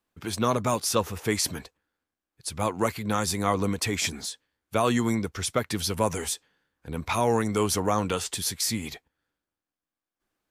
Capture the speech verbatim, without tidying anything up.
It's not about self-effacement. It's about recognizing our limitations, valuing the perspectives of others, and empowering those around us to succeed.